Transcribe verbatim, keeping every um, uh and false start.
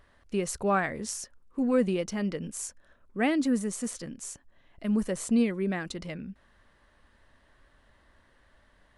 The esquires, who were the attendants, ran to his assistance, and with a sneer remounted him.